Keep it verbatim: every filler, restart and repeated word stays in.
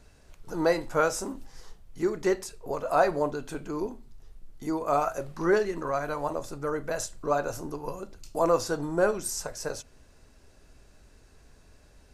the main person. You did what I wanted to do. You are a brilliant writer, one of the very best writers in the world, one of the most successful.